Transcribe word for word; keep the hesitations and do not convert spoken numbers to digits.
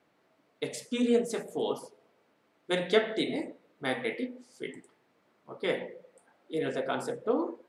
experience a force when kept in a magnetic field. Okay, you know the concept of